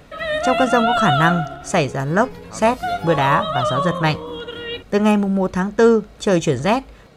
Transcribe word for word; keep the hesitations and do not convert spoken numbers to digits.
Trong cơn dông có khả năng xảy ra lốc, sét, mưa đá và gió giật mạnh. Từ ngày mùng một tháng tư, trời chuyển rét,